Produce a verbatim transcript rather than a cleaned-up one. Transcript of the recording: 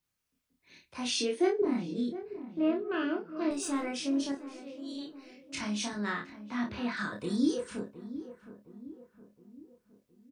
他十分满意，连忙换下了身上的睡衣，穿上了搭配好的衣服。